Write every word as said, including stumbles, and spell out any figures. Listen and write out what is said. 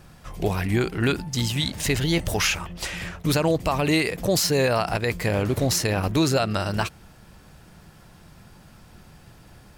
aura lieu le dix-huit février prochain. Nous allons parler concert avec le concert d'Ozam Narcotique.